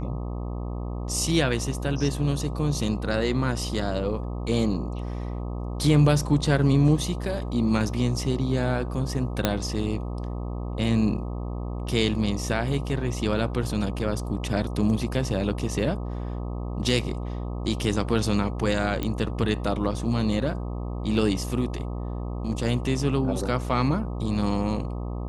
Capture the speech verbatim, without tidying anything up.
Sí, a veces tal vez uno se concentra demasiado en quién va a escuchar mi música y más bien sería concentrarse en que el mensaje que reciba la persona que va a escuchar tu música, sea lo que sea, llegue y que esa persona pueda interpretarlo a su manera y lo disfrute. Mucha gente solo busca Claro. fama y no,